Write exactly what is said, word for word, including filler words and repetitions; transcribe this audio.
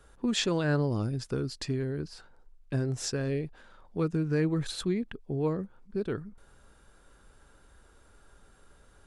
Who shall analyze those tears and say whether they were sweet or bitter?